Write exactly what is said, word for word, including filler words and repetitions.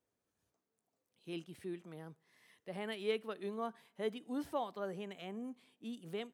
Helgi følte med ham. Da han og Erik var yngre, havde de udfordret hinanden i, hvem